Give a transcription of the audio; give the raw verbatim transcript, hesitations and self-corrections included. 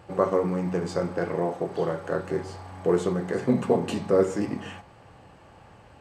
Un pájaro muy interesante rojo por acá, que es, por eso me quedé un poquito así.